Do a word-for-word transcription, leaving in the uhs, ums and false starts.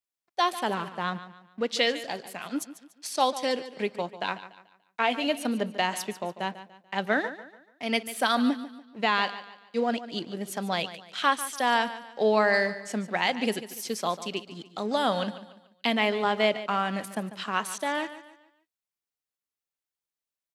pasta salata, which is, as it sounds, salted ricotta. I think it's some of the best ricotta ever. And it's some that you want to eat with some like pasta or some bread because it's too salty to eat alone. And I love it on some pasta.